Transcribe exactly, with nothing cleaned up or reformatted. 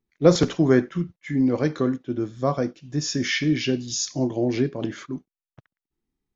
Là se trouvait toute une récolte de varech desséché jadis engrangée par les flots.